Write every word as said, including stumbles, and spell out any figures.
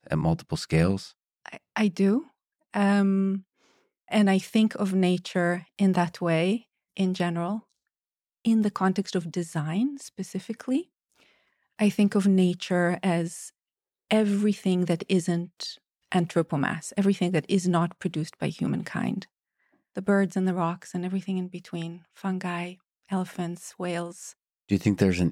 at multiple scales? I, I do. Um, and I think of nature in that way in general. In the context of design specifically, I think of nature as everything that isn't anthropomass, everything that is not produced by humankind. The birds and the rocks and everything in between, fungi, elephants, whales. Do you think there's an